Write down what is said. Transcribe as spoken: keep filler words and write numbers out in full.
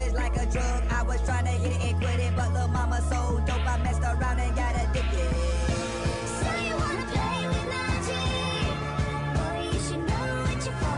It's like a drug, I was trying to hit it and quit it, but little mama so dope, I messed around and got addicted. So you wanna play with magic? Boy, you should know what you're for.